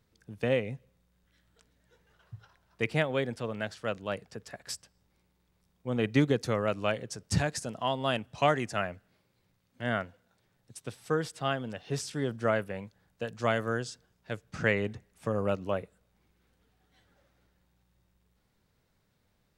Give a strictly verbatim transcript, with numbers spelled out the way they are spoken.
They, they can't wait until the next red light to text. When they do get to a red light, it's a text and online party time. Man, it's the first time in the history of driving that drivers have prayed for a red light.